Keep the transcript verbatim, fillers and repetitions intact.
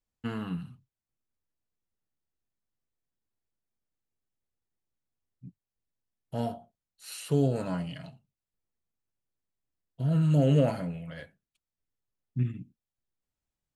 うん。あ、そうなんや。あんま思わへん、俺。うん。